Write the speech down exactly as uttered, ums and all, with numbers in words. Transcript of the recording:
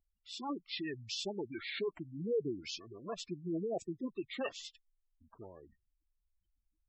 "Search in some of the shirking neighbors and the rest of you off to get the chest," he cried.